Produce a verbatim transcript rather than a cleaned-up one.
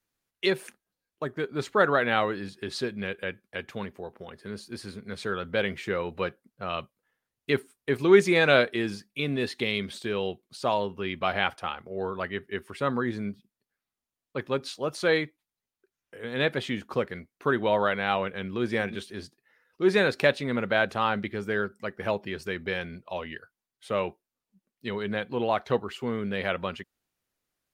if like the, the spread right now is, is sitting at, at, at twenty-four points, and this, this isn't necessarily a betting show, but uh, if, if Louisiana is in this game still solidly by halftime, or like if, if for some reason, like let's, let's say and F S U's clicking pretty well right now. And, and Louisiana just is, Louisiana's catching them at a bad time because they're like the healthiest they've been all year. So, you know, in that little October swoon, they had a bunch of